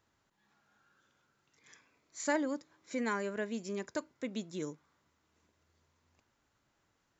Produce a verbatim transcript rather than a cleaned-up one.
салют финал евровидения кто победил